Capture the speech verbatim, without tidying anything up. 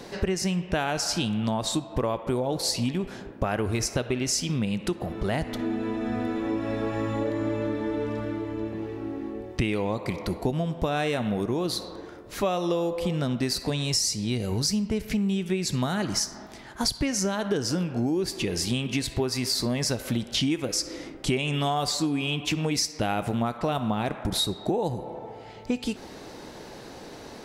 apresentar-se em nosso próprio auxílio para o restabelecimento completo. Teócrito, como um pai amoroso, falou que não desconhecia os indefiníveis males, as pesadas angústias e indisposições aflitivas que em nosso íntimo estavam a clamar por socorro, e que